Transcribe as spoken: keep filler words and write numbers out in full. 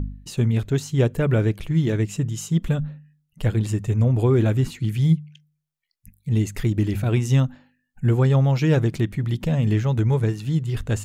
Ils se mirent aussi à table avec lui et avec ses disciples, car ils étaient nombreux et l'avaient suivi. Les scribes et les pharisiens, le voyant manger avec les publicains et les gens de mauvaise vie, dirent à